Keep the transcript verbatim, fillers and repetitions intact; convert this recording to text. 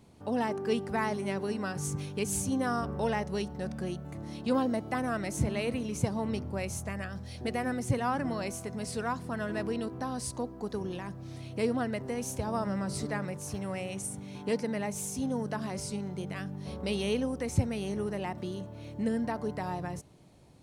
oled kõikväeline võimas ja sina oled võitnud kõik. Jumal, me täname selle erilise hommiku eest täna. Me täname selle armu eest, et me su rahvana oleme võinud taas kokku tulla. Ja Jumal, me tõesti avame oma südamed sinu ees ja ütleme, las sinu tahe sündida meie eludes ja meie elude läbi, nõnda kui taevas.